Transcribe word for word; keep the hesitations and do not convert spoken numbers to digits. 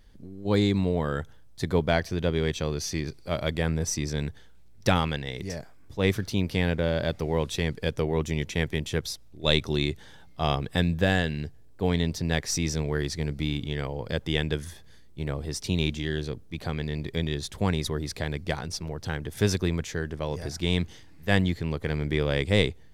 way more to go back to the W H L this season uh, again this season, dominate, yeah. play for Team Canada at the World Champ at the World Junior Championships likely, um, and then going into next season where he's going to be, you know, at the end of, you know, his teenage years of becoming into, into his twenties where he's kind of gotten some more time to physically mature, develop yeah. his game. Then you can look at him and be like, hey,